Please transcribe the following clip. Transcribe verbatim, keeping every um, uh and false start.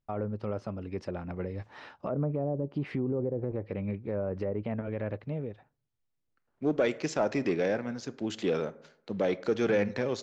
पहाड़ों में थोड़ा संभल के चलाना पड़ेगा। और मैं कह रहा था कि फ्यूल वगैरह का क्या करेंगे, जेरी कैन वगैरह रखने हैं फिर? वो बाइक के साथ ही देगा यार, मैंने से पूछ लिया था। तो बाइक का जो हम्म। रेंट है